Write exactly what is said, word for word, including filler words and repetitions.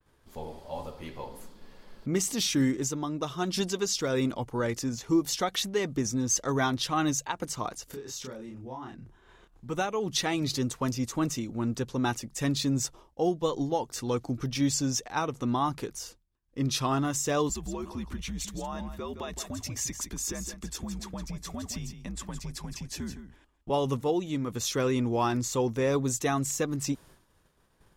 for all the people. Mister Xu is among the hundreds of Australian operators who have structured their business around China's appetite for Australian wine. But that all changed in twenty twenty when diplomatic tensions all but locked local producers out of the market. In China, sales of locally produced wine fell by twenty-six percent between twenty twenty and twenty twenty-two, while the volume of Australian wine sold there was down seventy percent.